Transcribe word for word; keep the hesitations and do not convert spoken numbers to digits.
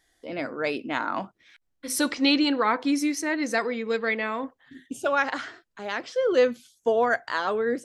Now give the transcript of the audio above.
in it right now. So Canadian Rockies, you said? Is that where you live right now? So I I actually live four hours